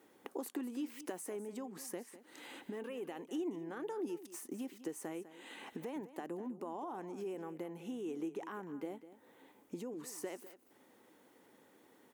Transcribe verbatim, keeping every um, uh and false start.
och skulle gifta sig med Josef. Men redan innan de gift, gifte sig väntade hon barn genom den helige ande. Josef